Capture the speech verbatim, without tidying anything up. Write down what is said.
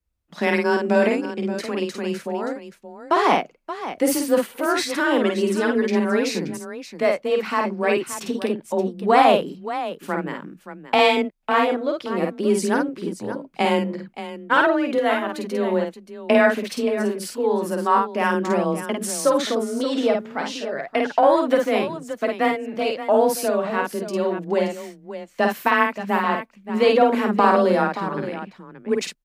planning on voting in twenty twenty-four, but this is the first time in these younger generations that they've had rights taken away from them. And I am looking at these young people, and not only do they have to deal with A R fifteens in schools and lockdown drills and social media pressure and all of the things, but then they also have to deal with the fact that they don't have bodily autonomy, which